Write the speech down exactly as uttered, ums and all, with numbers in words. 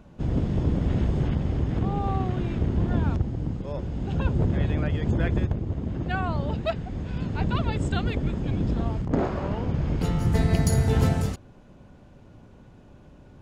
Holy crap. Cool. Anything like you expected? No. I thought my stomach was gonna drop.